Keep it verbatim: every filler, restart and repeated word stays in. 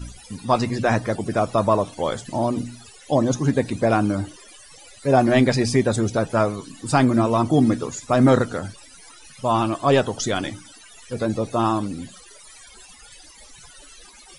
varsinkin sitä hetkeä, kun pitää ottaa valot pois. On, on joskus itsekin pelännyt, pelännyt, enkä siis siitä syystä, että sängyn alla on kummitus tai mörkö, vaan ajatuksiani. Joten tota,